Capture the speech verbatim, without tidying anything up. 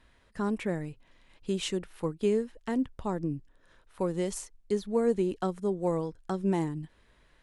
contrary, he should forgive and pardon, for this is worthy of the world of man.